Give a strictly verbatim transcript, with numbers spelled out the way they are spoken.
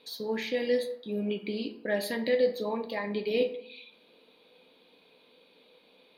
Socialist Unity presented its own candidate,